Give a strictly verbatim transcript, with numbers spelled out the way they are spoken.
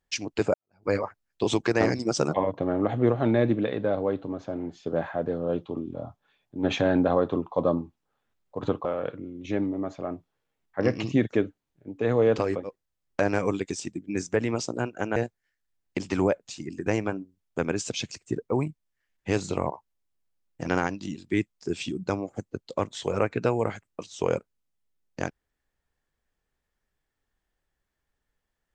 مش متفق على هوايه واحده، تقصد كده تمام. يعني مثلا؟ اه تمام، الواحد بيروح النادي بيلاقي ده هوايته مثلا السباحة، ده هوايته ال- النشان، ده هوايته القدم، كرة الق... الجيم مثلا، حاجات م- م. كتير كده. انت ايه هواياتك طيب، طيب؟ انا اقول لك يا سيدي، بالنسبه لي مثلا انا اللي دلوقتي اللي دايما بمارسها بشكل كتير قوي هي الزراعه. يعني انا عندي البيت في قدامه حته ارض صغيره كده وراحت ارض صغيره، يعني